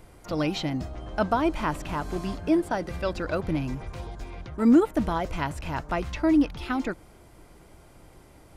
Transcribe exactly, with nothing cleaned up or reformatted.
Installation. A bypass cap will be inside the filter opening. Remove the bypass cap by turning it counter